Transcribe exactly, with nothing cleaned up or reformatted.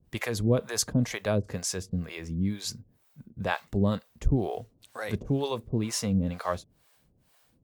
Because what this country does consistently is use that blunt tool, right. the tool of policing and incarceration,